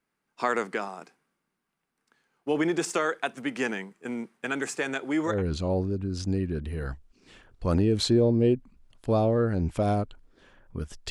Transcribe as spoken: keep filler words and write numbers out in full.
heart of God? Well, we need to start at the beginning and, and understand that we were... There is all that is needed here. Plenty of seal meat, flour, and fat, with